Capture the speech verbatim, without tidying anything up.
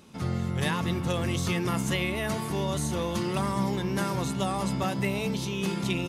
I've been punishing myself for so long, and I was lost, but then she came.